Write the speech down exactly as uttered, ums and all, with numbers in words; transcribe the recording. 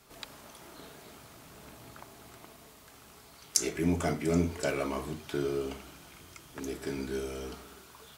E primul campion care l-am avut de când